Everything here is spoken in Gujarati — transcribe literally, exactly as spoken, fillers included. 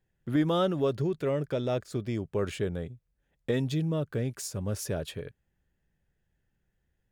વિમાન વધુ ત્રણ કલાક સુધી ઉપડશે નહીં. એન્જિનમાં કંઈક સમસ્યા છે.